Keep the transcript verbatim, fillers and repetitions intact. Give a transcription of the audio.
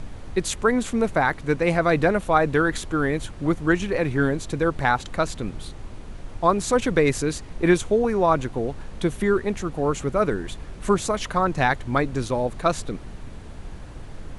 It springs from the fact that they have identified their experience with rigid adherence to their past customs. On such a basis, it is wholly logical to fear intercourse with others, for such contact might dissolve custom.